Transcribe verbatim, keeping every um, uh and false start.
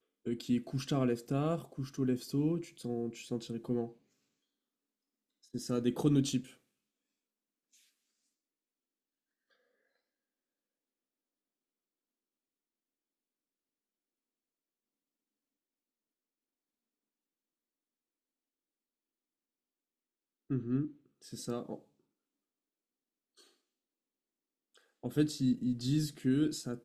euh, qui est couche-tard, lève-tard, couche-tôt, lève-tôt, tu te sens, tu te sentirais comment? C'est ça, des chronotypes. Mhm, c'est ça. En, en fait, ils, ils disent que ça